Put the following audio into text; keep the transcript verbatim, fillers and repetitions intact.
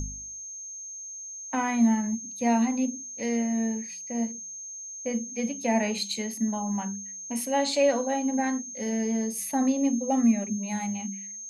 Aynen. Ya hani e, işte de- dedik ya arayış içerisinde olmak. Mesela şey olayını ben e, samimi bulamıyorum yani.